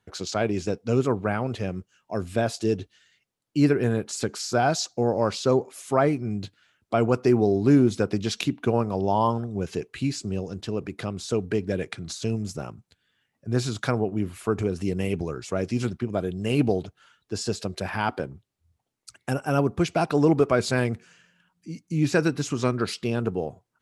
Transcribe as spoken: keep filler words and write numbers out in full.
society is that those around him are vested either in its success or are so frightened by what they will lose that they just keep going along with it piecemeal until it becomes so big that it consumes them. And this is kind of what we refer to as the enablers, right? These are the people that enabled the system to happen. And, and I would push back a little bit by saying, you said that this was understandable.